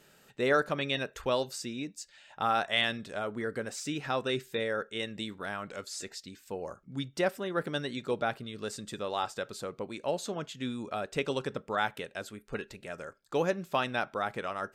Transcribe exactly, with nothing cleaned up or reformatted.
They are coming in at twelve seeds, uh, and uh, we are going to see how they fare in the round of sixty-four. We definitely recommend that you go back and you listen to the last episode, but we also want you to uh, take a look at the bracket as we've put it together. Go ahead and find that bracket on our